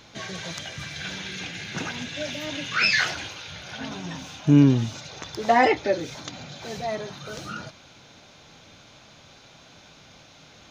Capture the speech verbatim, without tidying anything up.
director director